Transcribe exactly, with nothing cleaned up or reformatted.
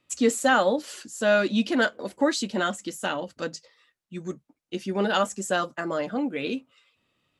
yourself. So you can, of course, you can ask yourself, but you would, if you want to ask yourself, am I hungry?